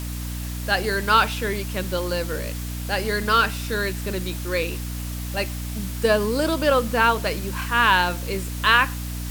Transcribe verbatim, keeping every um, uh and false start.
that you're not sure you can deliver it, that you're not sure it's going to be great. Like, the little bit of doubt that you have is act